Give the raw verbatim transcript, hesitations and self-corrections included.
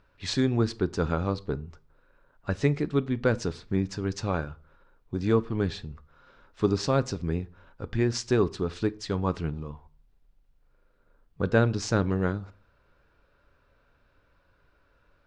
He soon whispered to her husband, "I think it would be better for me to retire, with your permission, for the sight of me appears still to afflict your mother-in-law." Madame de Saint Méran